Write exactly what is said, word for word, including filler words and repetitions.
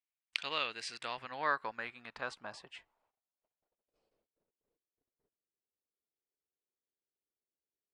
Hello, this is Dolphin Oracle making a test message.